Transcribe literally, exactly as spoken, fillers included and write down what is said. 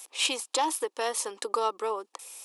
She's just the person to go abroad.